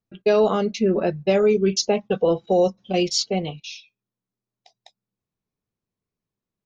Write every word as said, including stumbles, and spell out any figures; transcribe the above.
would go on to a very respectable fourth place finish.